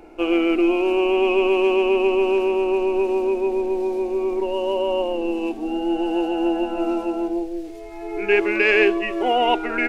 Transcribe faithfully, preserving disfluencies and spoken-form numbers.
Les blés y sont plus